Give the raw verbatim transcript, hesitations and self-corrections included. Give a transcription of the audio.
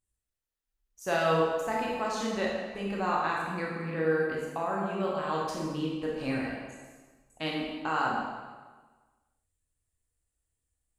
So, second question to think about asking your breeder is, are you allowed to meet the parents? And um,